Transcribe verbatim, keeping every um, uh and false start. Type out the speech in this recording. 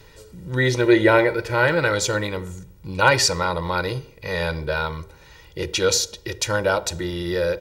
reasonably young at the time, and I was earning a nice amount of money, and um, it just, it turned out to be uh,